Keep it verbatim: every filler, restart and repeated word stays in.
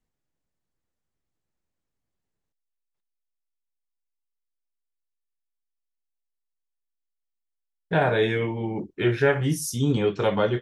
Cara, eu, eu já vi sim, eu trabalho